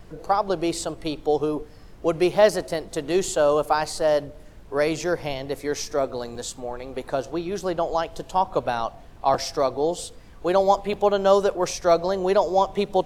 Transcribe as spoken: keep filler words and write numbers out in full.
There'd probably be some people who would be hesitant to do so if I said, raise your hand if you're struggling this morning, because we usually don't like to talk about our struggles. We don't want people to know that we're struggling. We don't want people